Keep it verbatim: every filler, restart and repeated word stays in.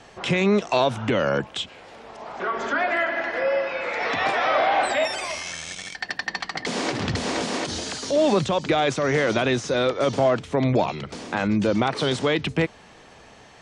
King of Dirt. All the top guys are here, that is uh, apart from one. And uh, Matt's on his way to pick